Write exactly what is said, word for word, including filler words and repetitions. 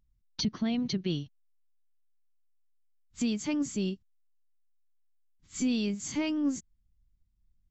To claim to be. 自稱是，自稱